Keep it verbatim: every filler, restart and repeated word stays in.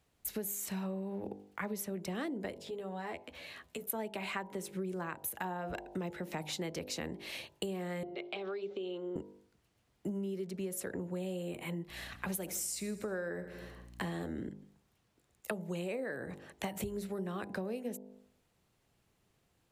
This was so, I was so done. But you know what? It's like I had this relapse of my perfection addiction, and everything needed to be a certain way. And I was like super um, aware that things were not going as